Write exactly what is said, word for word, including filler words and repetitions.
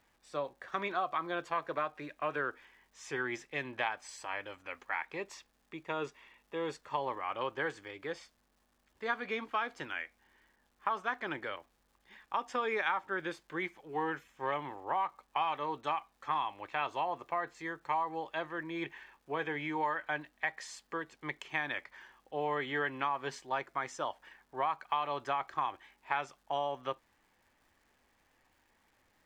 So coming up, I'm going to talk about the other series in that side of the bracket, because there's Colorado, there's Vegas. They have a game five tonight. How's that going to go? I'll tell you after this brief word from rock auto dot com, which has all the parts your car will ever need, whether you are an expert mechanic or you're a novice like myself. rock auto dot com has all the